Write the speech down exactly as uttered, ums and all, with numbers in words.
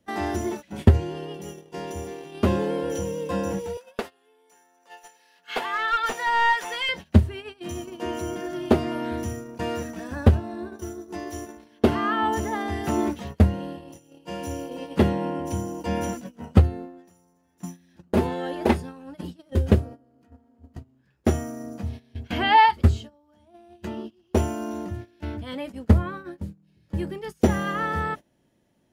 If you want, you can decide.